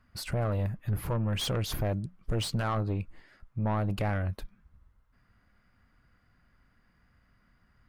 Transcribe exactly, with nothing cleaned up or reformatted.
Australia, and former SourceFed personality Maude Garrett.